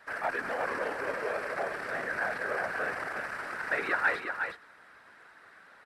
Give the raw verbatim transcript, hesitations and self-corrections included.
I didn't know what a road was. I was thinking that's what I was thinking. Maybe a high, a high.